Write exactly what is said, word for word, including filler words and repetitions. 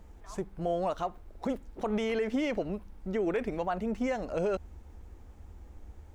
สิบโมงเหรอครับเฮ้ยพอดีเลยพี่ผมอยู่ได้ถึงประมาณเที่ยงเออ